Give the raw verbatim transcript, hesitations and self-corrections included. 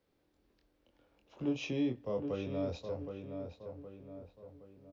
включи папа и настя